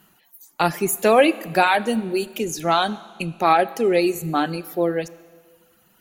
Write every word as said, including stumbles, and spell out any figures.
A historic garden week is run in part to raise money for restoration.